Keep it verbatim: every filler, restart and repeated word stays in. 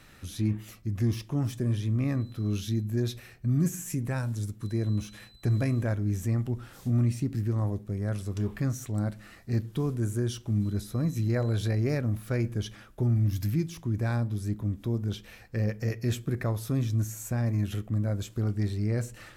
e dos constrangimentos e das necessidades de podermos também dar o exemplo, o município de Vila Nova de Paiar resolveu cancelar eh, todas as comemorações, e elas já eram feitas com os devidos cuidados e com todas eh, as precauções necessárias recomendadas pela D G S,